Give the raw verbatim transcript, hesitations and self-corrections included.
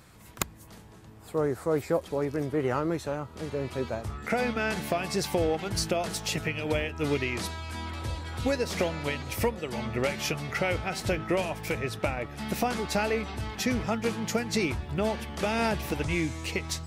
Three, three shots while you've been videoing me, so I ain't doing too bad. Crowman finds his form and starts chipping away at the woodies. With a strong wind from the wrong direction, Crow has to graft for his bag. The final tally, two hundred and twenty. Not bad for the new kit.